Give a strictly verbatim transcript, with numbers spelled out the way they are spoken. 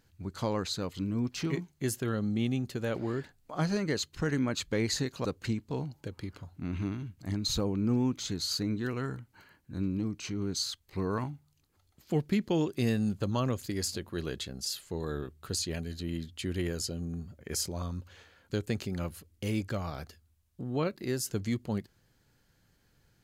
We call ourselves Nuchu. Is there a meaning to that word? I think it's pretty much basic, the people. The people. Mm-hmm. And so Nuch is singular, and Nuchu is plural. For people in the monotheistic religions, for Christianity, Judaism, Islam, they're thinking of a God. What is the viewpoint?